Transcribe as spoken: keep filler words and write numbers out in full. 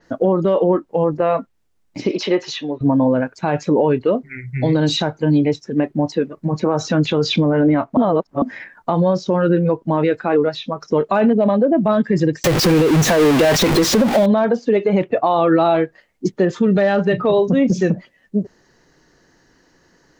Orada or, orada işte iç iletişim uzmanı olarak title oydu. Hı hı. Onların şartlarını iyileştirmek, motiv- motivasyon çalışmalarını yapmak. Ama sonra dedim yok, mavi yakayla uğraşmak zor. Aynı zamanda da bankacılık sektörüyle interview gerçekleştirdim. Onlar da sürekli happy hour'lar, işte full beyaz yaka olduğu için